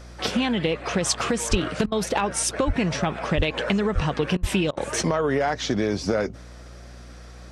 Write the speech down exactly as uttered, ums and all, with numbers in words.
candidate Chris Christie, the most outspoken Trump critic in the Republican field. My reaction is that